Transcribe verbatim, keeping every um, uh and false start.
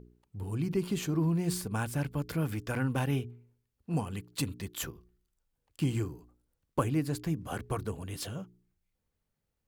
भोलिदेखि सुरु हुने समाचारपत्र वितरणबारे म अलिक चिन्तित छु। के यो पहिले जस्तै भरपर्दो हुनेछ?